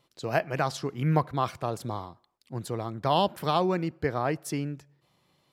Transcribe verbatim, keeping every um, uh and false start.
So hat man das schon immer gemacht als Mann. Und solange da die Frauen nicht bereit sind,